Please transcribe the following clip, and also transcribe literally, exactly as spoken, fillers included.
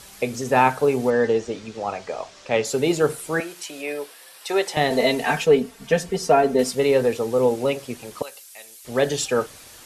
exactly where it is that you want to go. Okay, so these are free to you to attend, and actually just beside this video there's a little link you can click and register